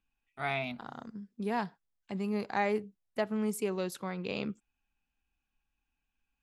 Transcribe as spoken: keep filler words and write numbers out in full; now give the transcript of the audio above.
Right. Um, yeah, I think I definitely see a low scoring game.